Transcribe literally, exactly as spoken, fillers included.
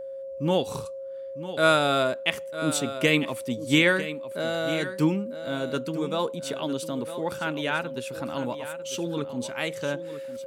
nog... Nog, uh, echt uh, onze Game of the Year, game of the year uh, doen. Uh, dat doen we wel ietsje uh, anders dan de voorgaande jaren. Dus we gaan allemaal afzonderlijk onze eigen